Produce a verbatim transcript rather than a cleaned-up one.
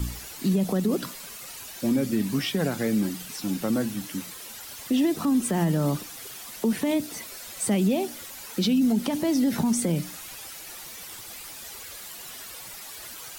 Il y a quoi d'autre? On a des bouchées à la reine qui sont pas mal du tout. Je vais prendre ça alors. Au fait, ça y est, j'ai eu mon CAPES de français.